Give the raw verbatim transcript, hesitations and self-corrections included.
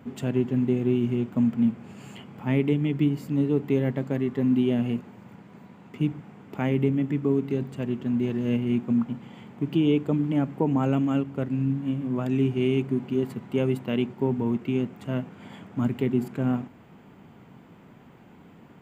अच्छा रिटर्न दे रही है कंपनी। फ्राइडे में भी इसने जो तेरह टका रिटर्न दिया है, फिर फ्राइडे में भी बहुत ही अच्छा रिटर्न दे रहा है ये कंपनी, क्योंकि ये कंपनी आपको माला माल करने वाली है, क्योंकि ये सत्ताईस तारीख को बहुत ही अच्छा मार्केट इसका